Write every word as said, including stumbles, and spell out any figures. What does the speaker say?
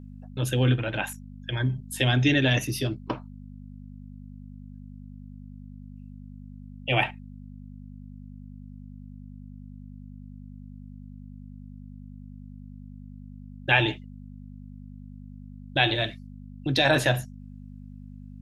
no se vuelve para atrás, se, man, se mantiene la decisión. Y bueno. Dale. Dale, dale. Muchas gracias.